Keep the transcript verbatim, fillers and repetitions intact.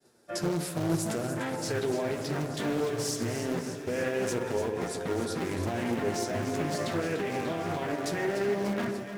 Too faster, said waiting to a sniff. There's a porpoise close behind us and he's treading on my tail.